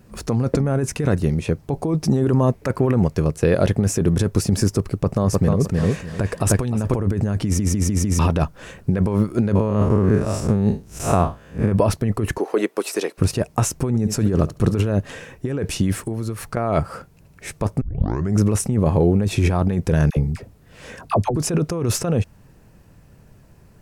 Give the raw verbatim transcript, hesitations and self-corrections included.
v tomhle tomu já vždycky radím, že pokud někdo má takovouhle motivaci a řekne si, dobře, pustím si stopky patnáct minut, minut tak aspoň tak napodobit nějaký zí, zí, zí, zí, hada. Nebo, nebo, a, nebo aspoň kočku chodit po čtyřech. Prostě aspoň něco dělat, protože je lepší v uvozovkách špatný trénink s vlastní vahou, než žádný trénink. A pokud se do toho dostaneš,